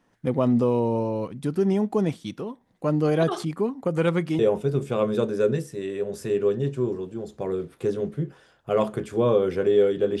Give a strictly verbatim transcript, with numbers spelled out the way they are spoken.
de cuando yo tenía un conejito, cuando era chico, cuando era Et en pequeño. fait, au fur et à mesure des années, c'est, on s'est éloigné, tu vois, aujourd'hui, on se parle quasiment plus. Alors que, tu vois, euh, j'allais, euh, il allait